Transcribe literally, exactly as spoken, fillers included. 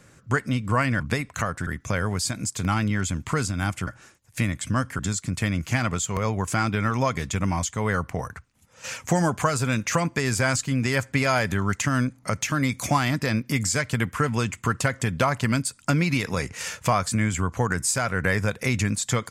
Brittany Griner, vape cartridge player, was sentenced to nine years in prison after the Phoenix Mercuries containing cannabis oil were found in her luggage at a Moscow airport. Former President Trump is asking the F B I to return attorney-client and executive privilege-protected documents immediately. Fox News reported Saturday that agents took